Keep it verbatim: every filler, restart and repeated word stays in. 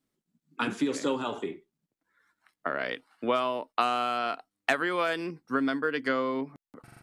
and feel so healthy. All right. Well, uh, everyone, remember to go